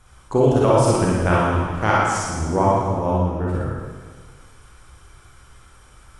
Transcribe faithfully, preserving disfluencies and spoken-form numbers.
Gold had also been found in cracks in the rock along the river.